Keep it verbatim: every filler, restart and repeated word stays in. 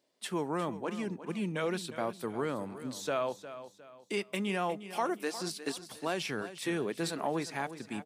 to a room? What do you what do you notice about the room? And so, it, and you know, part of this is, is pleasure too. It doesn't always have to be